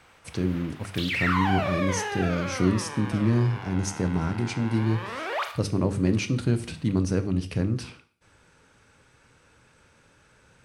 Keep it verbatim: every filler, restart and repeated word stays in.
Auf dem, auf dem Camino eines der schönsten Dinge, eines der magischen Dinge, dass man auf Menschen trifft, die man selber nicht kennt.